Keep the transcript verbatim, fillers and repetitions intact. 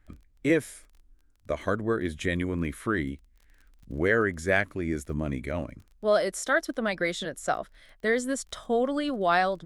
If the hardware is genuinely free, where exactly is the money going? Well, it starts with the migration itself. There's this totally wild